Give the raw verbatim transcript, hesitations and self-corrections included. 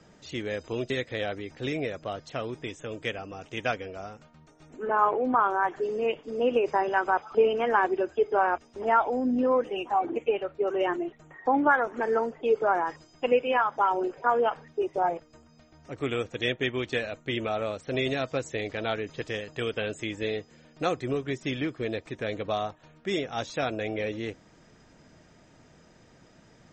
ရှိပဲဘုံကျဲခံရပြီးကလေးငယ်အပါ၆ဦးသေဆုံးခဲ့တာမှာဒေသခံကလာဦးမှာကဒီနေ့နေ့လေတိုင်းလောက်ကပြေးနဲ့လာပြီးတော့ပြစ်သွားတာမြောက်ဦးမျိုးလေတော့ပြစ်တယ်လို့ပြောလို့ရမယ်ဘုံကတော့နှလုံးကျေးသွားတာကလေးတယောက်အပါဝင်၆ယောက်ပြေးသွားတယ်အခုလိုသတင်းပေးပို့ချက်အပီမှာတော့စနေညအပတ်စဉ်ကဏ္ဍတွေဖြစ်တဲ့ဒိုတန်စီစဉ်နောက်ဒီမိုကရေစီလူ့ခွင့်နဲ့ခေတ်တိုင်းကဘာပြီးရင်အာရှနိုင်ငံရေး